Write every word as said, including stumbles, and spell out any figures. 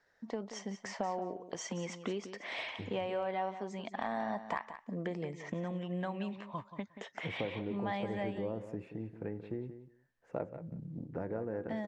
conteúdo sexual, assim, explícito. E aí eu olhava e falava assim, ah, tá, beleza, não, não me importa. Mas quando eu Mas aí... gosto, assistir em frente, sabe, da galera.